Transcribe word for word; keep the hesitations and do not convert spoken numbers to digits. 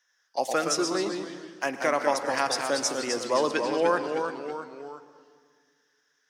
offensively, and Carapaz perhaps offensively as well a bit more.